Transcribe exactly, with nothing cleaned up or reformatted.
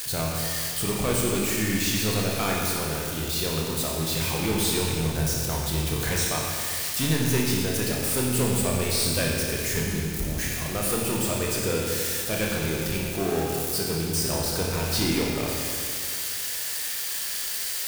这样除了快速的去吸收它的爱之外呢，也希望能够掌握一些好用实用应用单词。那我们今天就开始吧。今天的这一集呢，在讲分众传媒时代的这个全民服务学。好，那分众传媒这个大家可能有听过这个名词，老师跟他借用的。